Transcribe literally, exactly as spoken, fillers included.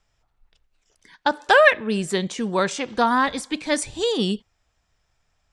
A third reason to worship God is because He